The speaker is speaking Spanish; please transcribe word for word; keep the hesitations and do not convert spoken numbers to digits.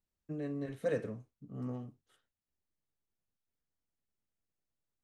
en el féretro. No,